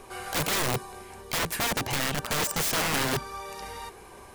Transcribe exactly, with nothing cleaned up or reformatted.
Again, add thread the pad across the center.